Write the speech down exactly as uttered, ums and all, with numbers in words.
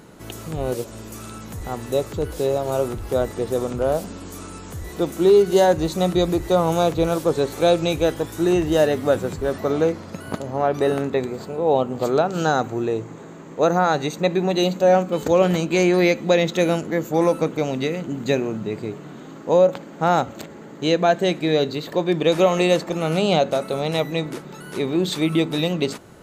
और आप देख सकते हैं हमारा गुप्त चाट कैसे बन रहा है। तो प्लीज़ यार जिसने भी अभी तो हमारे चैनल को सब्सक्राइब नहीं किया तो प्लीज़ यार एक बार सब्सक्राइब कर ले और हमारे बेल नोटिफिकेशन को ऑन करना ना भूले। और हाँ, जिसने भी मुझे इंस्टाग्राम पे फॉलो नहीं किया वो एक बार इंस्टाग्राम पे फॉलो करके मुझे ज़रूर देखे। और हाँ, ये बात है कि जिसको भी बैकग्राउंड इरेज करना नहीं आता तो मैंने अपनी उस वीडियो की लिंक